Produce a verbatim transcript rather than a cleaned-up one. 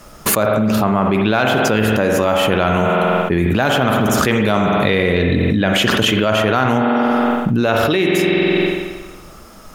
תקופת מלחמה, בגלל שצריך את העזרה שלנו, ובגלל שאנחנו צריכים גם אה, להמשיך את השגרה שלנו, להחליט